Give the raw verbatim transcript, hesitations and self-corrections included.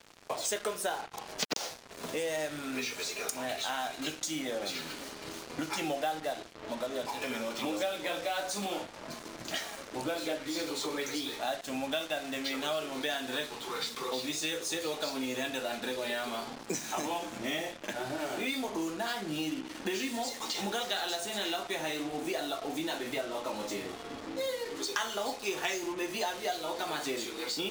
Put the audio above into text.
C'est comme ça. Et euh, ah, le petit euh, le petit Mogalgal. Mogalgal, c'est le Mogalgal Gatsumo. Mogalgal Dieu de comédie. Ah, tu Mogalgal de Ménard, mon bien André. Au lycée, c'est le cas où il est de André Goyama. Ah bon? Oui, mon donani. Mais oui, mon Mogalgal à la scène, là, que Haïrouvi, Allah, Ovina, bébé, Allah, Kamoté. Allah, ok, Haïrou, bébé, Allah, Kamoté.